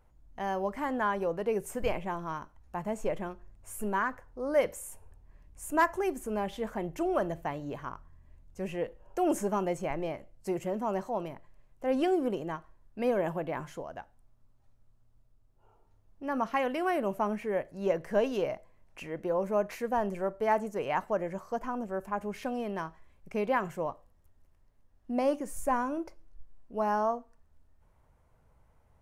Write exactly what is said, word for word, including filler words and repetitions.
呃，我看呢有的这个词典上哈，把它写成 smack lips。smack lips 呢是很中文的翻译哈，就是动词放在前面，嘴唇放在后面。但是英语里呢，没有人会这样说的。那么还有另外一种方式，也可以指，比如说吃饭的时候吧唧嘴呀，或者是喝汤的时候发出声音呢，也可以这样说 ：make sound while